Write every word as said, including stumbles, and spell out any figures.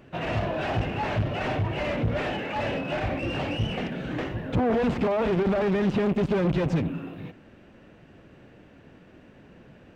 Tore Skar er vel kjent i studentkretsene.